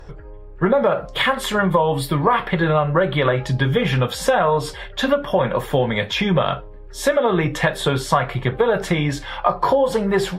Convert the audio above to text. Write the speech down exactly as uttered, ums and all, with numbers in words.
Remember, cancer involves the rapid and unregulated division of cells to the point of forming a tumour. Similarly, Tetsuo's psychic abilities are causing this